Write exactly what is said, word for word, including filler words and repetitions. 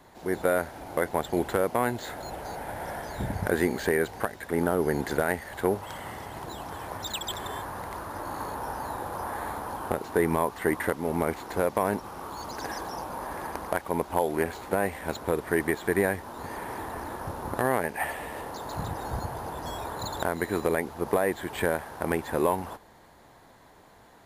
with uh, both my small turbines. As you can see, there's practically no wind today at all. That's the Mark three treadmill motor turbine, back on the pole yesterday as per the previous video. Alright, and because of the length of the blades, which are a metre long,